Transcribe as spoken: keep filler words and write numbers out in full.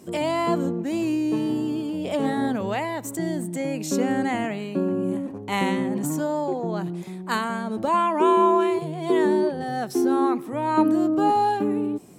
ever be in Webster's dictionary. And so I'm borrowing a love song from the birds.